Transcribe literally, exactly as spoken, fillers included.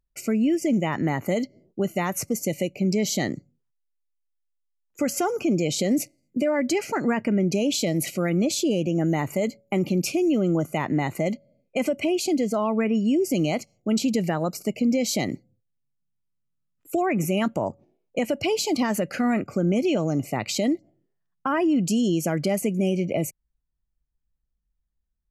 for using that method with that specific condition. For some conditions, there are different recommendations for initiating a method and continuing with that method if a patient is already using it when she develops the condition. For example, if a patient has a current chlamydial infection, I U Ds are designated as